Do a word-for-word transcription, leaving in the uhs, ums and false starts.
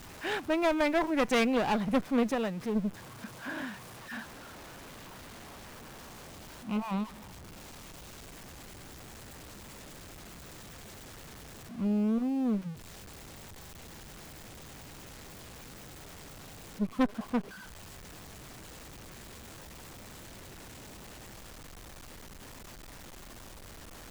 ไม่งั้นมันก็คงจะเจ๊งหรืออะไรจะไม่เจริญขึ้นอือฮึอืม